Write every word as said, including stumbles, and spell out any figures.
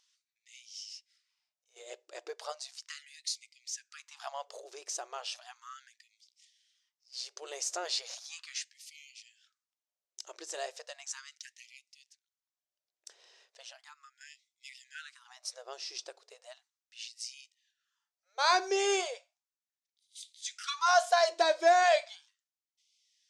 Mais elle, elle peut prendre du Vitalux, mais comme ça n'a pas été vraiment prouvé que ça marche vraiment, mais comme j'ai pour l'instant, j'ai rien que je peux faire. Genre. En plus, elle avait fait un examen de cataracte tout. Fait que je regarde ma mère, ma grand-mère à quatre-vingt-dix-neuf ans, je suis juste à côté d'elle. Puis je dis, Mamie! Tu, tu commences à être aveugle!